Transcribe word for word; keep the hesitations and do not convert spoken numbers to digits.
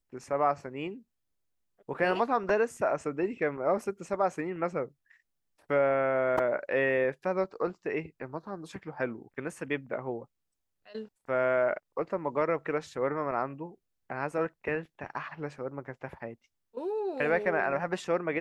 سبع سنين، وكان ايه. المطعم ده لسه صدقني كان من اول ست سبع سنين مثلا. ف آه، فضلت قلت ايه المطعم ده شكله حلو، وكان لسه بيبدأ هو. حلو. فقلت اما اجرب كده الشاورما من عنده. انا عايز اقول لك كلت احلى شاورما اكلتها في حياتي. خلي بالك انا انا اوه. بحب الشاورما